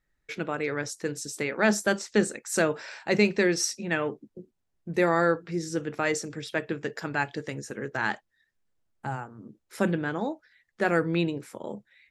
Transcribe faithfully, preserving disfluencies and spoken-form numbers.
of body at rest tends to stay at rest. That's physics. So I think there's, you know, there are pieces of advice and perspective that come back to things that are that um, fundamental, that are meaningful.